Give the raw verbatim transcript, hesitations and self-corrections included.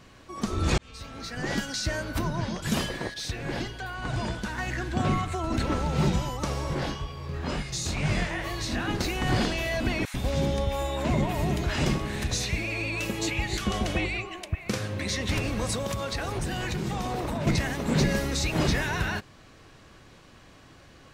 作成侧身烽火，战鼓真心战。